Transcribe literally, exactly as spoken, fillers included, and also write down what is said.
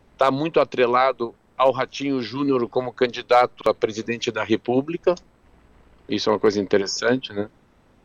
está muito atrelado ao Ratinho Júnior como candidato a presidente da República. Isso é uma coisa interessante, né?